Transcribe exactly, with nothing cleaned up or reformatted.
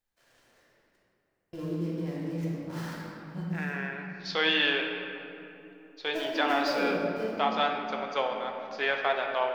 有一点点那什么吧。嗯，所以所以你将来是打算怎么走呢？职业发展道路？